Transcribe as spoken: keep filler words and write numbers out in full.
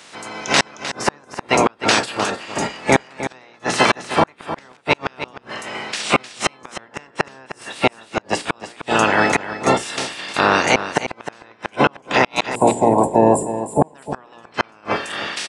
Okay with this.